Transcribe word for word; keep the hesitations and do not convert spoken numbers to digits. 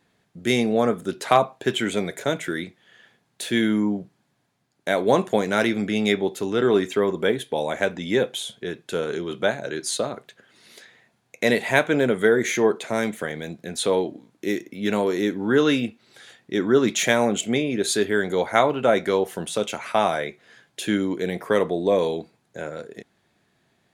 being one of the top pitchers in the country to, at one point, not even being able to literally throw the baseball. I had the yips. It uh, it was bad. It sucked. And it happened in a very short time frame. And, and so, it, you know, it really, it really challenged me to sit here and go, how did I go from such a high to an incredible low? Uh,